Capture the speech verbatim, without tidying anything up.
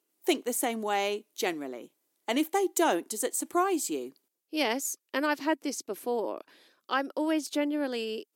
think the same way generally? And if they don't, does it surprise you? Yes, and I've had this before. I'm always generally